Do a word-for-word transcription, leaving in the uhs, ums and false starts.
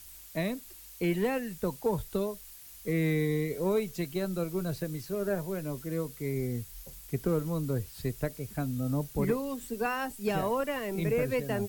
¿eh? El alto costo, eh, hoy chequeando algunas emisoras, bueno, creo que, que todo el mundo se está quejando, ¿no? Por luz, gas y o sea, ahora en breve también